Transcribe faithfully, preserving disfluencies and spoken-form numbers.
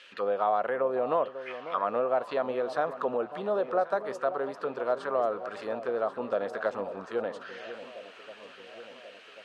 tanto de Gabarrero de honor a Manuel García Miguel Sanz como el Pino de Plata que está previsto entregárselo al presidente de la Junta, en este caso en funciones.